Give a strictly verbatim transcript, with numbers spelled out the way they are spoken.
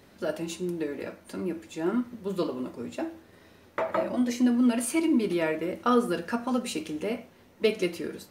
Zaten şimdi de öyle yaptım. Yapacağım. Buzdolabına koyacağım. Ee, onun dışında bunları serin bir yerde, ağızları kapalı bir şekilde bekletiyoruz.